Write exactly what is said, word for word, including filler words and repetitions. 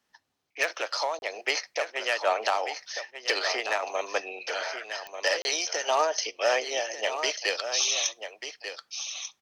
rất là khó nhận biết trong cái giai đoạn đầu, trừ khi nào mà mình để ý tới nó thì mới nhận biết được, nhận biết được.